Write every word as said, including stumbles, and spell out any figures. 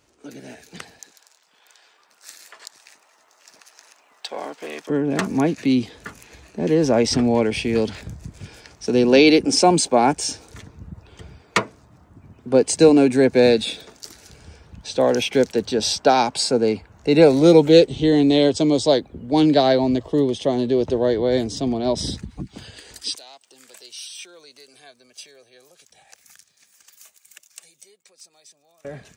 Look at that. Tar paper. That might be, that is ice and water shield. So they laid it in some spots, but still no drip edge. Starter strip that just stops. So they, they did a little bit here and there. It's almost like one guy on the crew was trying to do it the right way and someone else stopped them, but they surely didn't have the material here. Look at that. They did put some ice and water.